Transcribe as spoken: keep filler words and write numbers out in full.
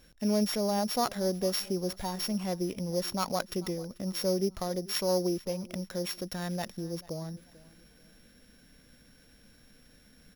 And when Sir Launcelot heard this, he was passing heavy, and wist not what to do, and so departed sore weeping, and cursed the time that he was born.